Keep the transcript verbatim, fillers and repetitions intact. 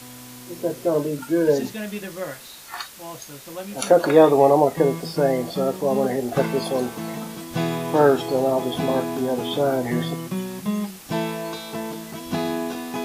I think that's going to be good. This is going to be the verse also. So let me I cut the other one. I'm going to cut it the same, so that's why I went ahead and cut this one first, and I'll just mark the other side here. So